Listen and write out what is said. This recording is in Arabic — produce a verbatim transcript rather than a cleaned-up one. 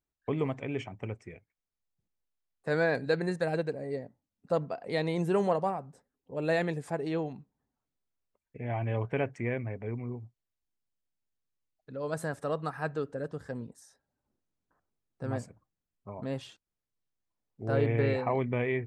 قول له ما تقلش عن ثلاث ايام. تمام، ده بالنسبه لعدد الايام. طب يعني ينزلهم ورا بعض ولا يعمل الفرق يوم؟ يعني لو ثلاث ايام هيبقى يوم ويوم. اللي هو مثلا افترضنا حد والتلات والخميس. تمام. مثلا. اه. ماشي. طيب. ويحاول بقى ايه